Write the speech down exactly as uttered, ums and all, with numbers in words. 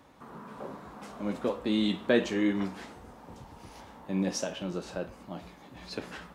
And we've got the bedroom in this section, as I said. Like, so